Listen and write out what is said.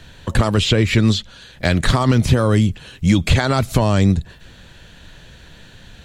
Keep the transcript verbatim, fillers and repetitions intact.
conversations and commentary you cannot find